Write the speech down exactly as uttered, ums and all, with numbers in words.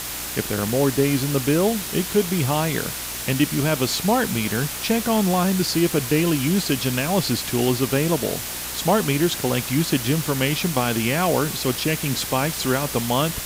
If there are more days in the bill, it could be higher. And if you have a smart meter, check online to see if a daily usage analysis tool is available. Smart meters collect usage information by the hour, so checking spikes throughout the month